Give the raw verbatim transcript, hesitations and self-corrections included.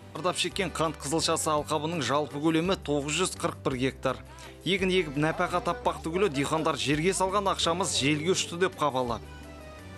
Зардап шеккен қант қызылшасы алқабының жалпы көлемі тоғыз жүз қырық бір гектар. Егін егіп нәпақа таппақ түгілі диқандар жерге салған ақшамыз желге ұшты деп қапалы.